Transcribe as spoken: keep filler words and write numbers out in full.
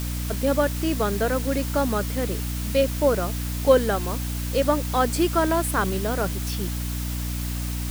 ମଧ୍ୟବର୍ତ୍ତୀ ବନ୍ଦରଗୁଡ଼ିକ ମଧ୍ୟରେ ବେପୋର, କୋଲ୍ଲମ ଏବଂ ଅଝିକଲ ସାମିଲ ରହିଛି ।